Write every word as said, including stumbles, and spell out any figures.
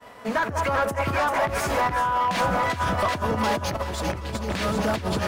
Nothing's gonna take your legs down. Oh my troubles,